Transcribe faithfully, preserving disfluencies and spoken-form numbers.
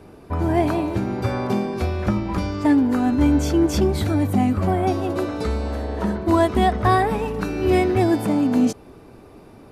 当我们轻轻说再会，我的爱愿留在你